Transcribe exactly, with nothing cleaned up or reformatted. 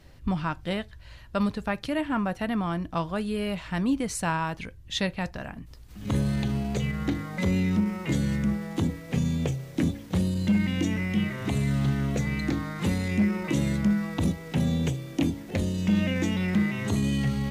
محقق و متفکر هموطنمان آقای حمید صدر شرکت دارند.